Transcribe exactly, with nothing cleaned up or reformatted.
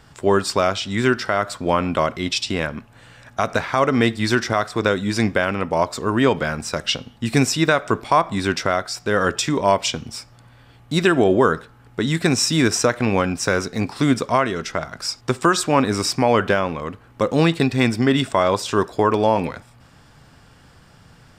forward slash user tracks one dot H T M at the how to make user tracks without using band in a box or real band section. You can see that for pop user tracks, there are two options. Either will work, but you can see the second one says includes audio tracks. The first one is a smaller download, but only contains MIDI files to record along with.